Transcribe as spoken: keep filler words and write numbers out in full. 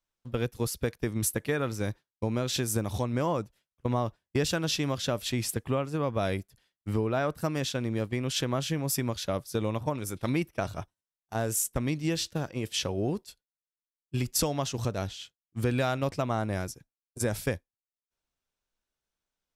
ברטרוספקטיב מסתכל על זה, ואומר שזה נכון מאוד. כלומר, יש אנשים עכשיו שיסתכלו על זה בבית, ואולי עוד חמש שנים יבינו שמה שהם עושים עכשיו זה לא נכון, וזה תמיד ככה. אז תמיד יש את האפשרות ליצור משהו חדש, ולענות למענה הזה. זה יפה.